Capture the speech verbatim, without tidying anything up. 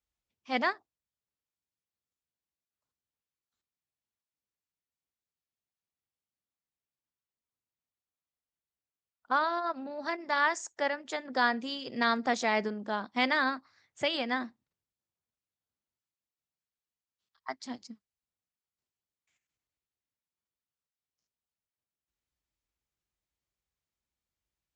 है ना? आ, मोहनदास करमचंद गांधी नाम था शायद उनका, है ना? सही है ना? अच्छा अच्छा।